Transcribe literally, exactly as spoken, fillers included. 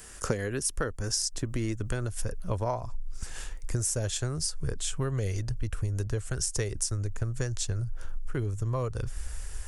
declared its purpose to be the benefit of all. Concessions which were made between the different states in the convention prove the motive.